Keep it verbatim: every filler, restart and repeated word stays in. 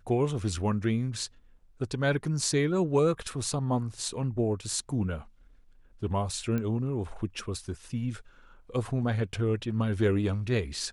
cause of his wanderings, that American sailor worked for some months on board a schooner, the master and owner of which was the thief of whom I had heard in my very young days.